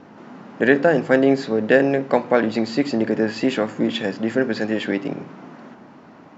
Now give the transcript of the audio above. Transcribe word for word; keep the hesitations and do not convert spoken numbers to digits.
the data and findings were then compiled using six indicators each of which has different percentage weighting